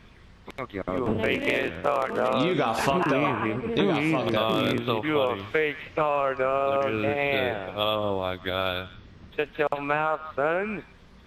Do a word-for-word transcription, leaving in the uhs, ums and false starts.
Fuck y'all. Fake ass star, dog. You got fucked up. You got fucked up. You so you a fake star, dog. Damn. Oh my god. Shut your mouth, son.